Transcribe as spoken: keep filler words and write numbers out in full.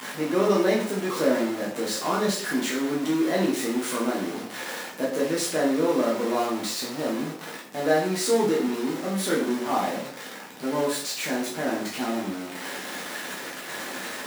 They go the length of declaring that this honest creature would do anything for money, that the Hispaniola belonged to him, and that he sold it me absurdly high, the most transparent calumny.